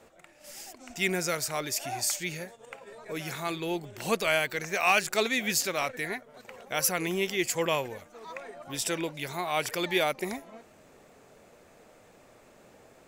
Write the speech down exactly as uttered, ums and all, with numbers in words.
तीन हज़ार साल इसकी हिस्ट्री है और यहाँ लोग बहुत आया करते थे। आज कल भी विजिटर आते हैं, ऐसा नहीं है कि ये छोड़ा हुआ, विजिटर लोग यहाँ आज कल भी आते हैं।